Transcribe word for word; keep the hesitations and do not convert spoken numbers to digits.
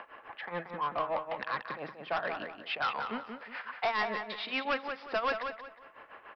trans model and activist Jari Jones, and she was so excited